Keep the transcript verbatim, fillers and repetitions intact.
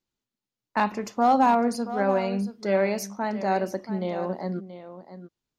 After twelve hours of rowing, Darius climbed out of the canoe and